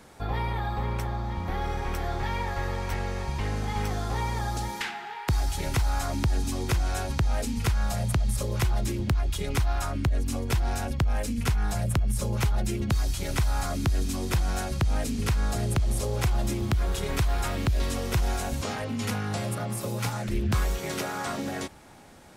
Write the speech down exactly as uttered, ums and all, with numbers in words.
I'm so happy.